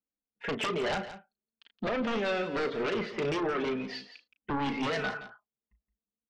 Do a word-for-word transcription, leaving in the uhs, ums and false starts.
Virginia, Mondrian was raised in New Orleans, Louisiana.